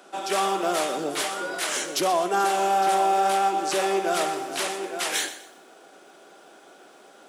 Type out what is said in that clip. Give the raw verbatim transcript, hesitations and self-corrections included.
جانم جانم زینب